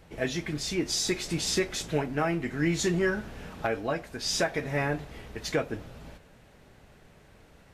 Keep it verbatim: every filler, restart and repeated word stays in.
As you can see, it's sixty-six point nine degrees in here. I like the second hand. It's got the